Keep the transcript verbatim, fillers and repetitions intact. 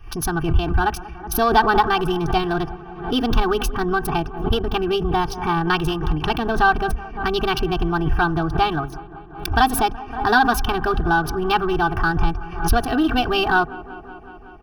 and some of your paid products, so that when that magazine is downloaded, even kind of weeks and months ahead, people can be reading that uh, magazine, can be clicking on those articles, and you can actually be making money from those downloads. But as I said, a lot of us kind of go to blogs, we never read all the content, so it's a really great way of